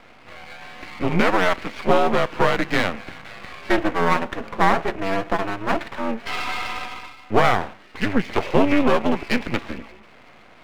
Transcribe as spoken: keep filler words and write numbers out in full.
You'll never have to swallow that pride again. There's a Veronica's Closet marathon on Lifetime. Wow, you've reached a whole new level of intimacy.